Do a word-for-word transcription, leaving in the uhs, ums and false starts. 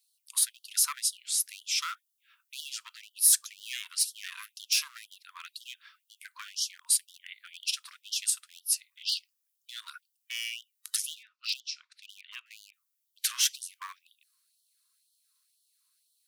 Osoby, które same są już starsze i żeby do nich sklinają лечения laboratorii ubiegające osoby jeszcze trudniejszej sytuacji niż ona. Dwie rzeczy, które mnie troszkę zabawili.